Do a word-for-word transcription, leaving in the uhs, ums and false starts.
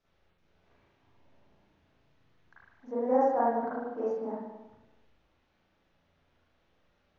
земля санников песня